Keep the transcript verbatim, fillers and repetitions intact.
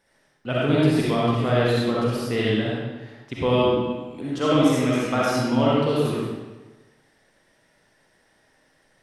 L'argomento si può anche fare su quattro stelle. Tipo, il gioco mi sembra si basi molto sul